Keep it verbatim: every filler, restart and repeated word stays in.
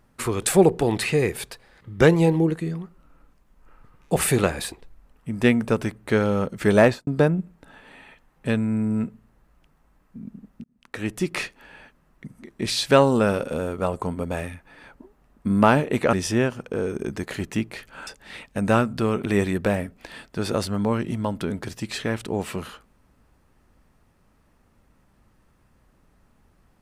voor het volle pond geeft. Ben jij een moeilijke jongen? Of veeleisend? Ik denk dat ik uh, veeleisend ben. En kritiek is wel uh, uh, welkom bij mij. Maar ik analyseer uh, de kritiek en daardoor leer je bij. Dus als me morgen iemand een kritiek schrijft over